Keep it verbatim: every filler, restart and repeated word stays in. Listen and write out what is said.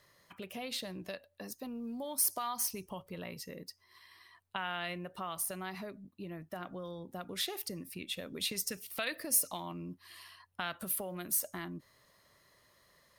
application that has been more sparsely populated uh, in the past, and I hope you know that will that will shift in the future, which is to focus on uh, performance and